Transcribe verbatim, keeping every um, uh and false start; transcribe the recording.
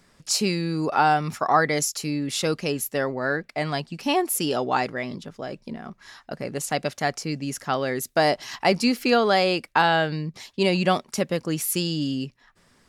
to um for artists to showcase their work, and like you can see a wide range of like, you know, okay, this type of tattoo, these colors. But I do feel like um you know, you don't typically see